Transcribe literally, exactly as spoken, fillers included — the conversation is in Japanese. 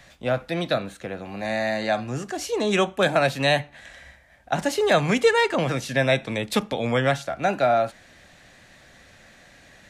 やってみたんですけれどもね。いや、難しいね、色っぽい話ね。私には向いてないかもしれないとね、ちょっと思いました。なんか、